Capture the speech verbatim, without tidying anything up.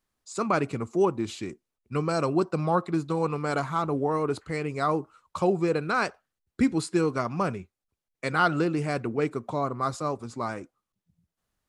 somebody can afford this shit. No matter what the market is doing, no matter how the world is panning out, COVID or not, people still got money. And I literally had to wake up call to myself. It's like,